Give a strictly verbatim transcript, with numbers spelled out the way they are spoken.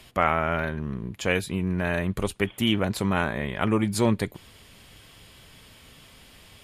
cioè in, in prospettiva, insomma, all'orizzonte